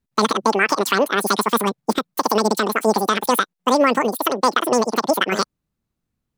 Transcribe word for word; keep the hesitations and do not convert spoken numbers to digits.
They look at a big market and a trend, as you say, Crystal Festival, you have tickets and maybe big time, but it's not for you because you don't have the skill set. But even more importantly, it's something big. That doesn't mean that you can take a piece of that market.